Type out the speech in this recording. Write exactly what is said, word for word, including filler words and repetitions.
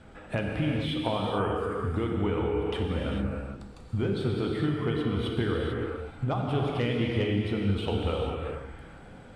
and peace on earth, goodwill to men. This is the true Christmas spirit, not just candy canes and mistletoe.